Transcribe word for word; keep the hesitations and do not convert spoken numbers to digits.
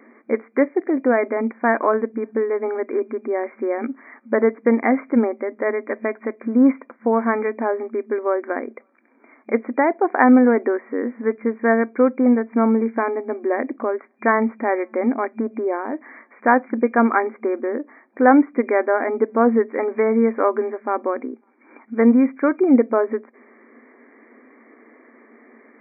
It's difficult to identify all the people living with A T T R C M, but it's been estimated that it affects at least four hundred thousand people worldwide. It's a type of amyloidosis, which is where a protein that's normally found in the blood, called transthyretin or T T R, starts to become unstable, clumps together, and deposits in various organs of our body. When these protein deposits